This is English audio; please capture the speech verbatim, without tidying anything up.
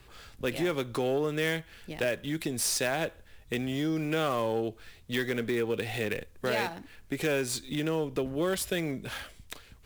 Like yeah. you have a goal in there yeah. that you can set and you know you're going to be able to hit it, right? Yeah. Because, you know, the worst thing,